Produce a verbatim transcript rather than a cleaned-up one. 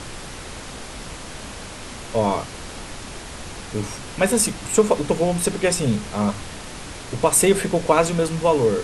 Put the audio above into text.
Ó, eu, mas assim, se eu, eu tô falando pra você porque assim, a, o passeio ficou quase o mesmo valor.